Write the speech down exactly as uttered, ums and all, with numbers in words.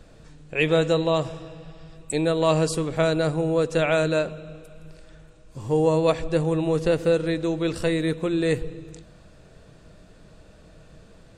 عباد الله، إن الله سبحانه وتعالى هو وحده المتفرد بالخير كله،